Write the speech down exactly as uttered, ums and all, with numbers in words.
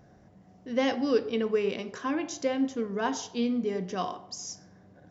that would in a way encourage them to rush in their jobs